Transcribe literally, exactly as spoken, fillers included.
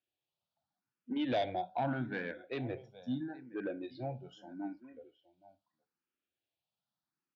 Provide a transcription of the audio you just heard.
Nilam enlevèrent Emmett Till de la maison de son oncle.